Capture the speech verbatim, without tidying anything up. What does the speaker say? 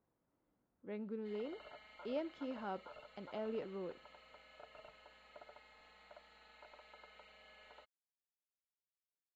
Rangoon Lane, A M K Hub, and Elliot Road.